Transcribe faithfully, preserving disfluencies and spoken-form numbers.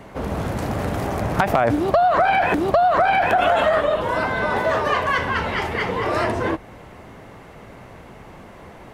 High five.